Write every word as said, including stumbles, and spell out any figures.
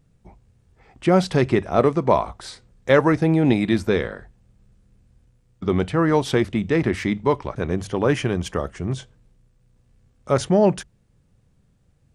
Just take it out of the box. Everything you need is there. The Material Safety Data Sheet booklet and installation instructions, a small